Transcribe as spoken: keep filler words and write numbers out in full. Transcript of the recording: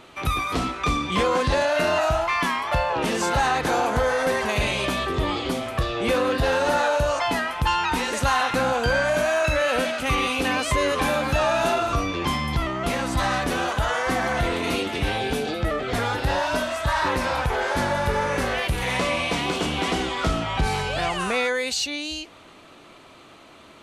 Your love is like a hurricane. Your love is like a hurricane. I said your love is like a hurricane. Your love's like a hurricane. Now Mary, she